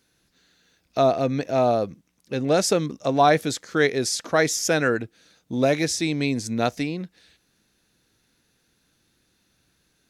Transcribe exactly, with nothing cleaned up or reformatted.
Uh, uh, unless a, a life is, cre- is Christ-centered, legacy means nothing.